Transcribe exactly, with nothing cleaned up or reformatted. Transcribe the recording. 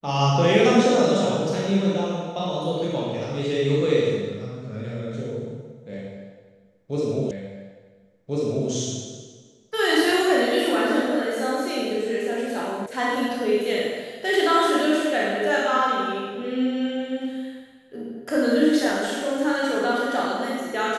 啊，对，因为他们现在很多小红餐厅会当帮忙做推广，给他们一些优惠什么的，他们可能就就对不怎么务不怎么务实。对，所以我感觉就是完全不能相信，就是像是小红餐厅推荐，但是当时就是感觉在巴黎，嗯，嗯可能就是想吃中餐的时候，当时找的那几家。